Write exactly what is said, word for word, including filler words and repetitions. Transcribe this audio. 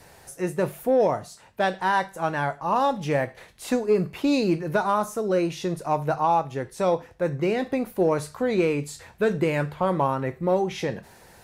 is the force that acts on our object to impede the oscillations of the object. So the damping force creates the damped harmonic motion.